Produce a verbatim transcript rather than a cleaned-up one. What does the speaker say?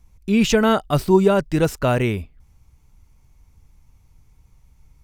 ईषणा असूया तिरस्कारें।